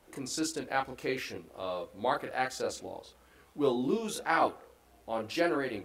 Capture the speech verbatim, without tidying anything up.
consistent application of market access laws will lose out on generating